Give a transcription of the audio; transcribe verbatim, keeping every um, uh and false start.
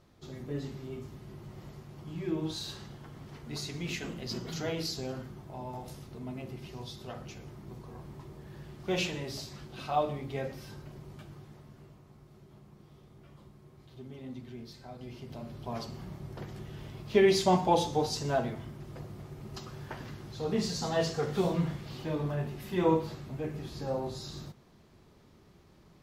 So you basically use this emission as a tracer of the magnetic field structure of the core. Question is, how do you get to the million degrees? How do you heat up the plasma? Here is one possible scenario. So this is a nice cartoon. Here the magnetic field, convective cells,